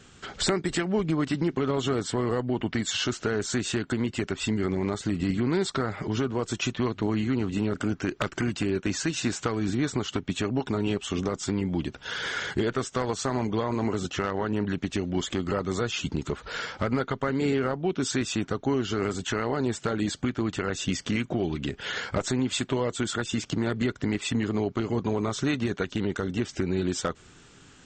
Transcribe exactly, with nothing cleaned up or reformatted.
В Санкт-Петербурге в эти дни продолжает свою работу тридцать шестая сессия Комитета всемирного наследия ЮНЕСКО. Уже двадцать четвёртого июня, в день открытой, открытия этой сессии, стало известно, что Петербург на ней обсуждаться не будет. И это стало самым главным разочарованием для петербургских градозащитников. Однако по мере работы сессии такое же разочарование стали испытывать и российские экологи. Оценив ситуацию с российскими объектами всемирного природного наследия, такими как девственные леса,